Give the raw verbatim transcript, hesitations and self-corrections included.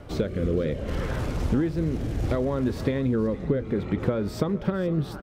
second of the way. The reason I wanted to stand here real quick is because sometimes